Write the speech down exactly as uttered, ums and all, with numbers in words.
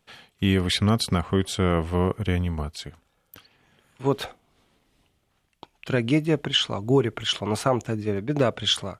и восемнадцать находятся в реанимации. Вот трагедия пришла, горе пришло, на самом-то деле беда пришла.